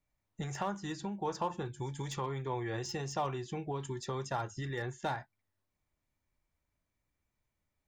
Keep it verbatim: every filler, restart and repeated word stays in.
尹昌吉，中国超选族足球运动员，现效力中国足球甲级联赛。